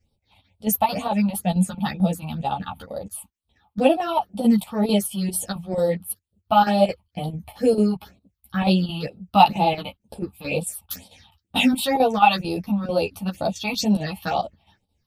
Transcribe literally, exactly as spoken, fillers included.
despite having to spend some time hosing him down afterwards. What about the notorious use of words butt and poop, that is butthead, poop face? I'm sure a lot of you can relate to the frustration that I felt